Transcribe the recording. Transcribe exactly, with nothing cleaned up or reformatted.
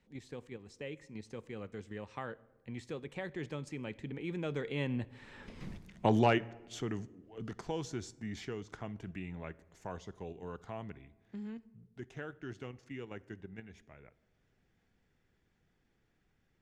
You still feel the stakes, and you still feel that there's real heart, and you still, the characters don't seem like two, even though they're in a light sort of, the closest these shows come to being like farcical or a comedy, mm-hmm. the characters don't feel like they're diminished by that.